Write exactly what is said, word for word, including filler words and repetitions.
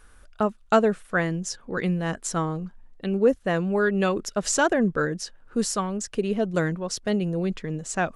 of other friends were in that song, and with them were notes of southern birds whose songs Kitty had learned while spending the winter in the South.